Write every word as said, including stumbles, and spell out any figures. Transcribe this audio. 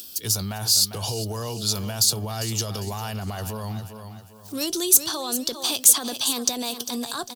is a mess. The whole world is a mess, so why do you draw the line at my room? Rudely's poem depicts how the pandemic and the up